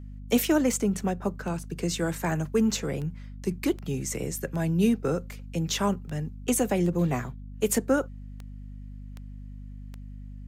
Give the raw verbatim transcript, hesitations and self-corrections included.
If you're listening to my podcast because you're a fan of wintering, the good news is that my new book, Enchantment, is available now. It's a book